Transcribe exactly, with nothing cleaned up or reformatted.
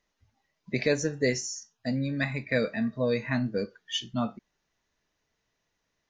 Because of this, a New Mexico Employee Handbook should not be used.